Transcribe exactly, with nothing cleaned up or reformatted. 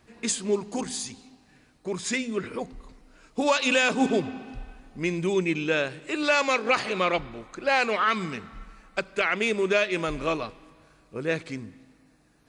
اسمه الكرسي، كرسي الحكم، هو إلههم من دون الله إلا من رحم ربك. لا نعمم، التعميم دائما غلط، ولكن